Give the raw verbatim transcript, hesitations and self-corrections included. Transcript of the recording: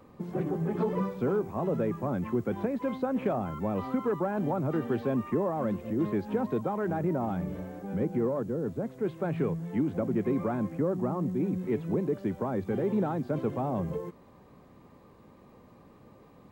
Serve holiday punch with the taste of sunshine, while Super Brand one hundred percent pure orange juice is just one dollar ninety-nine. Make your hors d'oeuvres extra special. Use W D brand pure ground beef. It's Winn-Dixie priced at eighty-nine cents a pound.